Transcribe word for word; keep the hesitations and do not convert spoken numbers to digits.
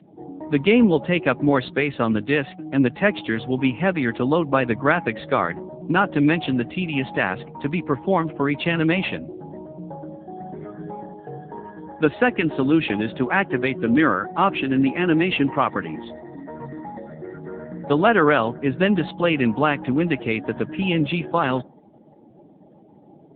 The game will take up more space on the disc, and the textures will be heavier to load by the graphics card, not to mention the tedious task to be performed for each animation. The second solution is to activate the mirror option in the animation properties. The letter L is then displayed in black to indicate that the P N G file